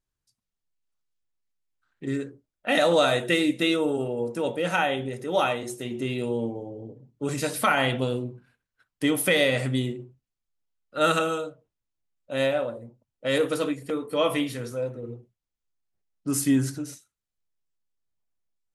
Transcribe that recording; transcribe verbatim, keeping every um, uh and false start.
E- é, uai, tem, tem o, tem o Oppenheimer, tem o Einstein, tem o, o Richard Feynman, tem o Fermi. Aham, é, uai. É, o pessoal brinca que é o que é o Avengers, né, do- dos físicos.